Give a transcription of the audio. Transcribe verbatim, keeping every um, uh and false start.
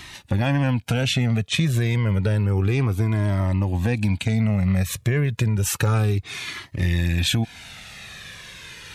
וגם אם הם טרשיים וצ'יזיים, הם עדיין מעולים. אז הנה הנורווגים קיינו עם Spirit in the Sky, שהוא